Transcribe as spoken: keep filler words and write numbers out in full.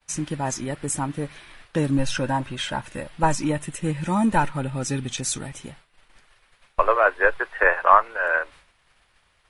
که وضعیت به سمت قرمز شدن پیش رفته. وضعیت تهران در حال حاضر به چه صورتیه؟ حالا وضعیت تهران